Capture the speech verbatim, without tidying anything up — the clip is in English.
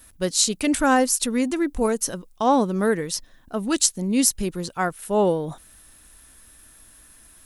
but she contrives to read the reports of all the murders, of which the newspapers are full.